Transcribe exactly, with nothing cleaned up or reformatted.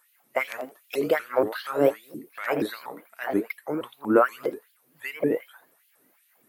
Darren a également travaillé par exemple avec Andrew Lloyd Webber.